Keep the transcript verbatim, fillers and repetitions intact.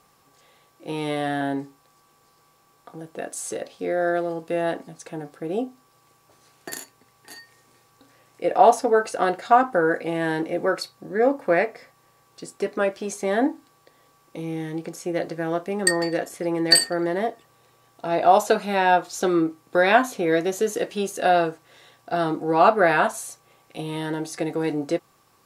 And I'll let that sit here a little bit. That's kind of pretty. It also works on copper, and it works real quick. Just dip my piece in, and you can see that developing. I'm going to leave that sitting in there for a minute. I also have some brass here. This is a piece of um, raw brass, and I'm just going to go ahead and dip